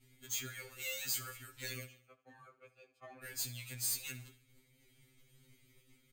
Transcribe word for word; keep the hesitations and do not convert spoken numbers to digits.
material is, or if you're getting the board within tolerance, and you can see in